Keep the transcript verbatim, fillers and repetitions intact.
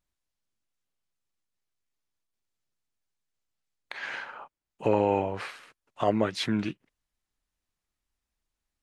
Of. Ama şimdi